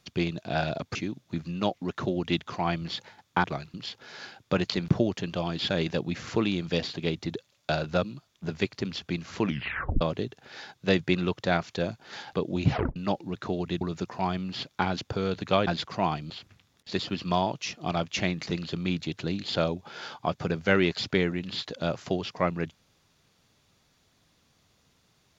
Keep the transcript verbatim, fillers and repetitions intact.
been uh, a issue. We've not recorded crimes outlines, but it's important, I say, that we fully investigated uh, them. The victims have been fully guarded. They've been looked after, but we have not recorded all of the crimes as per the guide as crimes. This was March, and I've changed things immediately. So I've put a very experienced uh, force crime registration